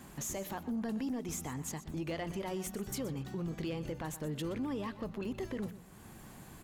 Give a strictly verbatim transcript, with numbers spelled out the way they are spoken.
Sefa un bambino a distanza. Gli garantirai istruzione, un nutriente pasto al giorno e acqua pulita per un